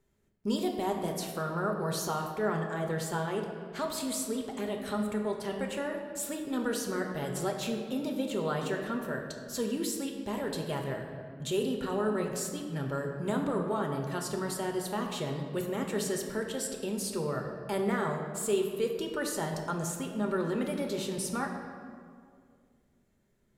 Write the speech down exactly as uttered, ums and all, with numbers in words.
Need a bed that's firmer or softer on either side? Helps you sleep at a comfortable temperature? Sleep Number smart beds let you individualize your comfort, so you sleep better together. J D Power ranks Sleep Number number one in customer satisfaction with mattresses purchased in-store. And now, save fifty percent on the Sleep Number limited edition smart